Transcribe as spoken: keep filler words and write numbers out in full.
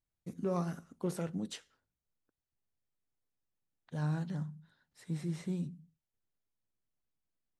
lo va a costar mucho. Claro, sí, sí, sí.